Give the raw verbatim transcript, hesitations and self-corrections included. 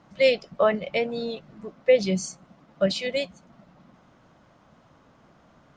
played on any book pages, or should it?